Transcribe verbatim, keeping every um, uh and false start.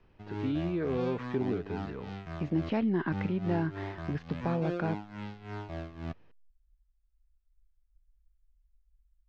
И э, впервые это сделал. Изначально Акрида выступала как